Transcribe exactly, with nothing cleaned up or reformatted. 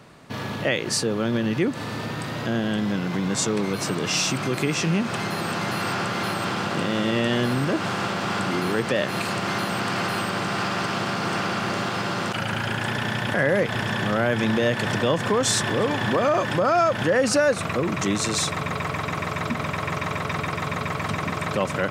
Okay, so what I'm going to do, I'm going to bring this over to the sheep location here. And be right back. Alright, arriving back at the golf course. Whoa, whoa, whoa, Jesus! Oh, Jesus. Golf cart.